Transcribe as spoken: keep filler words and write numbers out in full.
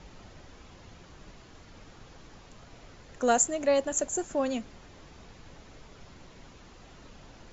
классно играет на саксофоне